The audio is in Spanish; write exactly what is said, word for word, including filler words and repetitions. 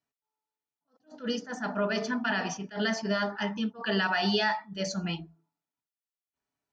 Otros turistas aprovechan para visitar la ciudad al tiempo que la bahía de Somé.